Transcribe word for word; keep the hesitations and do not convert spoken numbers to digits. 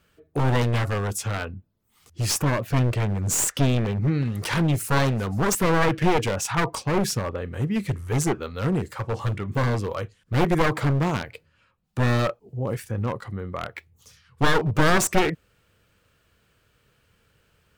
or they never return. You start thinking and scheming, hmm, can you find them? What's their I P address? How close are they? Maybe you could visit them. They're only a couple hundred miles away. Maybe they'll come back. But what if they're not coming back? Well, Basket